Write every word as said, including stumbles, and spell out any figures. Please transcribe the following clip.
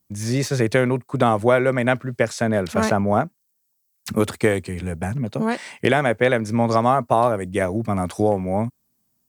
dit, ça, ça a été un autre coup d'envoi, là, maintenant plus personnel face ouais. à moi. Autre que, que le band, mettons. Ouais. Et là, elle m'appelle, elle me dit, mon drummer part avec Garou pendant trois mois.